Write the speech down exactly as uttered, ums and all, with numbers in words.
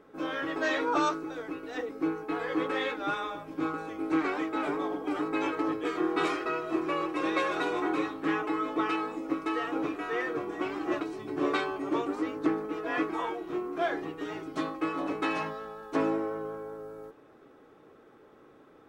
thirty days, oh, thirty days, thirty days long.